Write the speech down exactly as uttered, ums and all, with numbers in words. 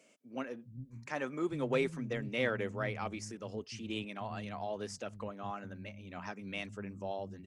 one kind of moving away from their narrative, right? Obviously the whole cheating and all, you know, all this stuff going on and the, you know, having Manfred involved and